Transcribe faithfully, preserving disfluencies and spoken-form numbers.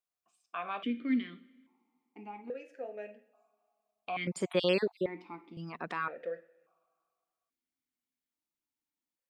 I'm Audrey Cornell. And I'm Louise Coleman. And today we are talking about